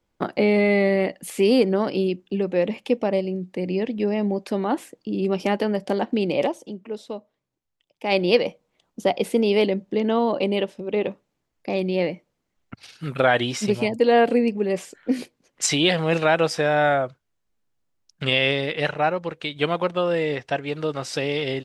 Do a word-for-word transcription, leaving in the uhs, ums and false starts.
Ah, eh, sí, ¿no? Y lo peor es que para el interior llueve mucho más. Y imagínate dónde están las mineras, incluso cae nieve. O sea, ese nivel en pleno enero, febrero, cae nieve. Rarísimo. Imagínate la ridiculez. Sí, es muy raro, o sea, eh, es raro porque yo me acuerdo de estar viendo, no sé,